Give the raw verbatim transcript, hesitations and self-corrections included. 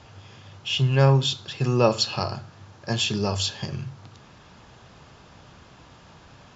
She knows he loves her, and she loves him.